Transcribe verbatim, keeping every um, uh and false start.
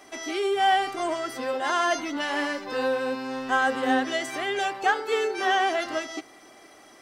Qui est trop sur la dunette a bien blessé le quartier maître.